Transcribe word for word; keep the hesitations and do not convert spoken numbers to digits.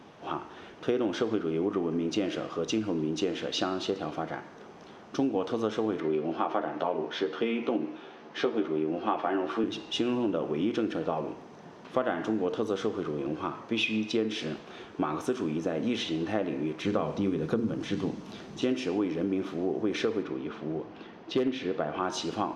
化，推动社会主义物质文明建设和精神文明建设相协调发展。中国特色社会主义文化发展道路是推动社会主义文化繁荣富裕兴盛的唯一正确道路。发展中国特色社会主义文化，必须坚持马克思主义在意识形态领域指导地位的根本制度，坚持为人民服务、为社会主义服务，坚持百花齐放、